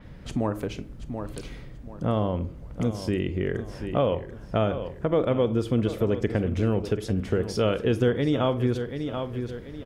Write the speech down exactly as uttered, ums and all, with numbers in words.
It's more efficient. It's more efficient. It's more efficient. Um, let's um, see here. Let's see oh, here. Uh, oh, how about how about this one just for like the kind of general tips and tricks? Uh, is there any obvious? Is there any obvious?